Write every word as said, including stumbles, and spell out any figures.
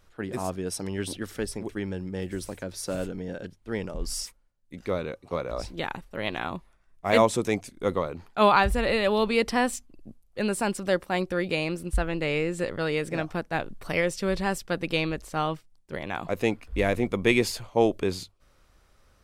pretty it's, obvious. I mean, you're you're facing three mid majors, like I've said. I mean, three and O's. Go ahead, go ahead, Allie. Yeah, three and zero. I it, also think. Th- oh, go ahead. Oh, I said it will be a test in the sense of they're playing three games in seven days. It really is going to yeah. put that players to a test, but the game itself, three and zero. I think. Yeah, I think the biggest hope is